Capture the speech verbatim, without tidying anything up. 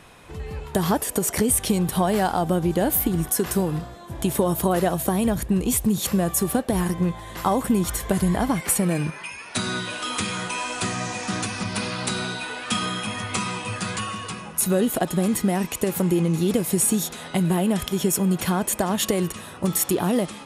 Da hat das Christkind heuer aber wieder viel zu tun. Die Vorfreude auf Weihnachten ist nicht mehr zu verbergen, auch nicht bei den Erwachsenen. Zwölf Adventmärkte, von denen jeder für sich ein weihnachtliches Unikat darstellt und die alle